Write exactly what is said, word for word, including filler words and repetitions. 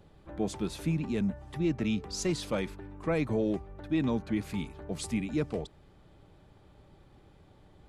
Posbus vier een twee drie ses vyf Craig Hall twee nul twee vier of stuur 'n e-pos